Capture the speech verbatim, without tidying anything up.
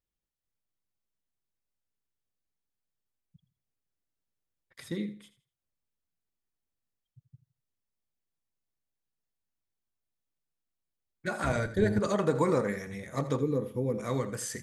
كثير. لا كده كده اردا جولر، يعني اردا جولر هو الاول، بس